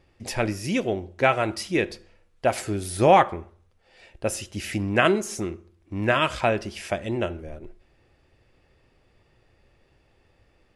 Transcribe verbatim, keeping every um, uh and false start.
Digitalisierung garantiert dafür sorgen, dass sich die Finanzen nachhaltig verändern werden.